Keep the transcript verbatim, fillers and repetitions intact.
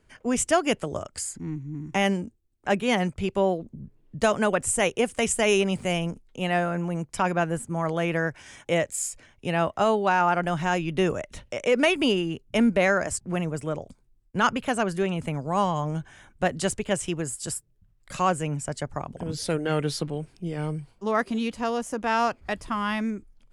we still get the looks. Mm-hmm. And again, people don't know what to say. If they say anything, you know, and we can talk about this more later, it's, you know, oh, wow, I don't know how you do it. It made me embarrassed when he was little. Not because I was doing anything wrong, but just because he was just causing such a problem. It was so noticeable, yeah. Laura, can you tell us about a time